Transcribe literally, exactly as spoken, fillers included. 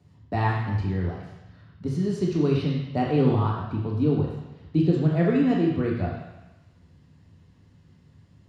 back into your life. This is a situation that a lot of people deal with, because whenever you have a breakup,